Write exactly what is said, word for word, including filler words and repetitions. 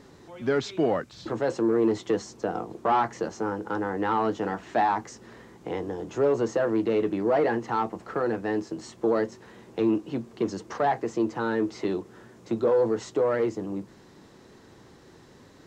their sports. Professor Marinas just uh, rocks us on, on our knowledge and our facts, and uh, drills us every day to be right on top of current events and sports. And he gives us practicing time to, to go over stories, and we